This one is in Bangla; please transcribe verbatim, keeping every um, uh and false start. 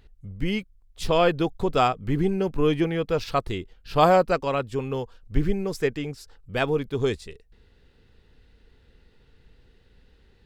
বিগ ছয় দক্ষতা বিভিন্ন প্রয়োজনীয়তার সাথে সহায়তা করার জন্য বিভিন্ন সেটিংস ব্যবহৃত হয়েছে